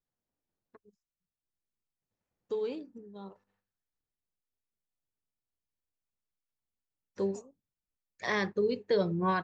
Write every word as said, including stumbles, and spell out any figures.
Túi. Vâng. Túi. À, túi tưởng ngọt.